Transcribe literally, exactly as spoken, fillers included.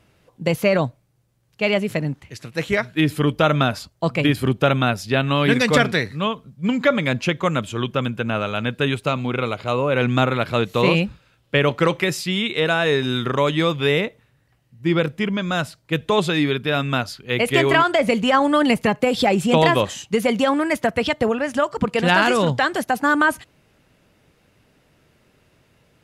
De cero. ¿Qué harías diferente? ¿Estrategia? Disfrutar más. Ok. Disfrutar más. Ya no, no ir engancharte. Con, no, nunca me enganché con absolutamente nada. La neta, yo estaba muy relajado. Era el más relajado de todos. Sí. Pero creo que sí era el rollo de divertirme más. Que todos se divirtieran más. Eh, es que, que entraron un... desde el día uno en la estrategia. Y si entras todos. desde el día uno en la estrategia, te vuelves loco porque no claro. estás disfrutando. Estás nada más...